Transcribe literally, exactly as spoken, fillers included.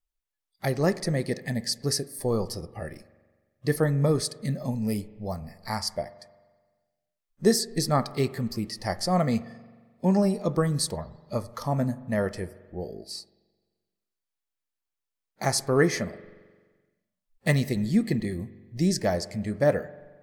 I'd like to make it an explicit foil to the party, differing most in only one aspect. This is not a complete taxonomy, only a brainstorm of common narrative roles. Aspirational. Anything you can do, these guys can do better,